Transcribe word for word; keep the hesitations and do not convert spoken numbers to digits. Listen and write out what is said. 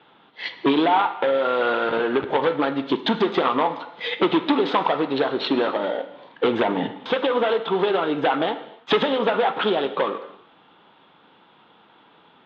Et là, euh, le prophète m'a dit que tout était en ordre et que tous les centres avaient déjà reçu leur euh, examen. Ce que vous allez trouver dans l'examen, c'est ce que vous avez appris à l'école.